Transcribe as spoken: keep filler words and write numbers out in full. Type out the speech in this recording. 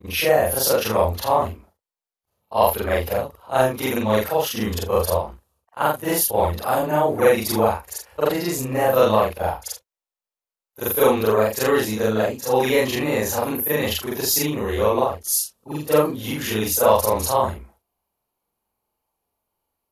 and share for such a long time. After makeup, I am given my costume to put on. At this point, I am now ready to act, but it is never like that. The film director is either late or the engineers haven't finished with the scenery or lights. We don't usually start on time.